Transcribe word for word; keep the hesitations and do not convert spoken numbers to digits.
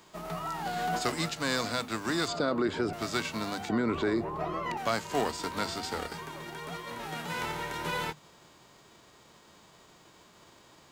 So each male had to re-establish his position in the community by force if necessary.